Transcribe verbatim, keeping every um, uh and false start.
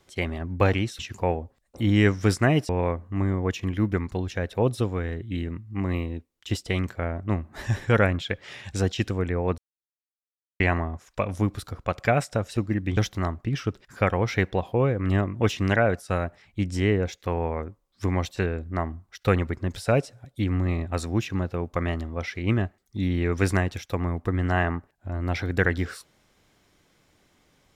теме Борису Чайкову. И вы знаете, мы очень любим получать отзывы, и мы частенько, ну, раньше зачитывали отзывы прямо в выпусках подкаста «Всю гребень». То, что нам пишут, хорошее и плохое. Мне очень нравится идея, что вы можете нам что-нибудь написать, и мы озвучим это, упомянем ваше имя. И вы знаете, что мы упоминаем наших дорогих